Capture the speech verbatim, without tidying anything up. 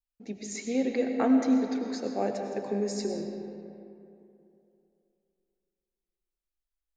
Die bisherige Anti-Betrugsarbeit der Kommission.